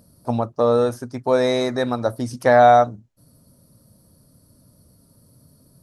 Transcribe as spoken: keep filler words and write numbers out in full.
como todo este tipo de demanda física